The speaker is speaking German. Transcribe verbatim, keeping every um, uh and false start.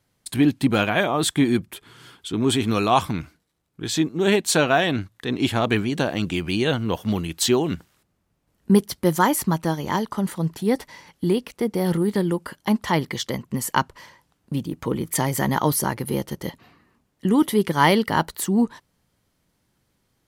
Wilddieberei ausgeübt, so muss ich nur lachen. Es sind nur Hetzereien, denn ich habe weder ein Gewehr noch Munition. Mit Beweismaterial konfrontiert, legte der Rüderluck ein Teilgeständnis ab, wie die Polizei seine Aussage wertete. Ludwig Reil gab zu,